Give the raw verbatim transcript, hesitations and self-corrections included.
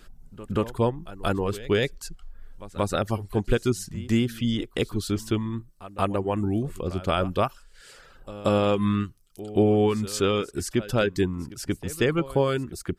.com, ein neues Projekt, was einfach ein komplettes DeFi-Ecosystem under one roof, also unter einem Dach. Ähm, und äh, es gibt halt den, es gibt einen Stablecoin, es gibt